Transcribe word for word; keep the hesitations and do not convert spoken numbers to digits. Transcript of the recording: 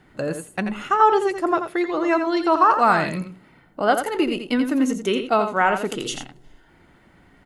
this, and how does it come up frequently on the legal hotline? Well, that's going to be the infamous date of ratification.